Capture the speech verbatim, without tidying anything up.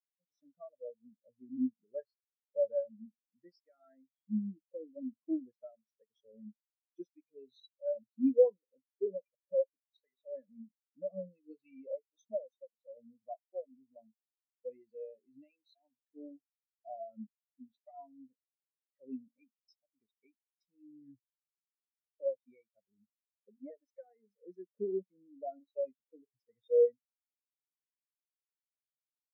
some carnivores have removed the list, but um, this guy, he was probably one of the coolest out of the Stegosaurians, just because um, he was pretty much a perfect Stegosaurian. I mean, not only was he uh, the smallest Stegosaurian, he was about four meters long, but his, uh, his name sounded cool. Um, he was found probably in eight, I think it was eighteen forty-eight, I believe. But yeah, this guy is, is a cool looking dinosaur, he's a cool looking Stegosaurian.